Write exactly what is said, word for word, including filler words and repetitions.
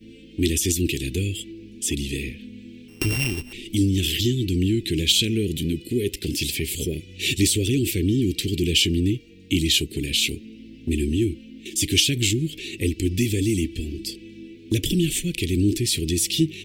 Mais la saison qu'elle adore, c'est l'hiver. Pour elle, il n'y a rien de mieux que la chaleur d'une couette quand il fait froid, les soirées en famille autour de la cheminée et les chocolats chauds. Mais le mieux, c'est que chaque jour, elle peut dévaler les pentes. La première fois qu'elle est montée sur des skis,